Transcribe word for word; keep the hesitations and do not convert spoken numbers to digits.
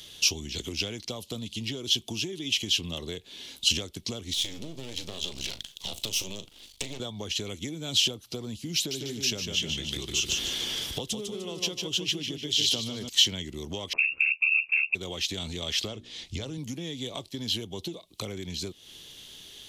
soğuyacak. Özellikle haftanın ikinci yarısı kuzey ve iç kesimlerde sıcaklıklar hissedilir derecede azalacak. Hafta sonu Ege'den başlayarak yeniden sıcaklıkların iki üç derece yükselmesini bekliyoruz. Batı bölgeler alçak basınç ve cephe sistemlerinin etkisine giriyor. Bu akşam başlayan yağışlar yarın Güney Ege, Akdeniz ve Batı Karadeniz'de